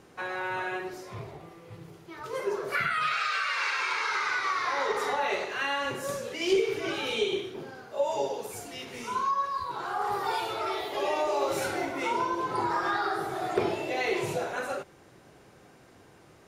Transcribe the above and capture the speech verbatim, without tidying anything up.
And this one. Oh, toll. And sleepy. Oh, sleepy. Oh, sleepy. Okay, so hands up.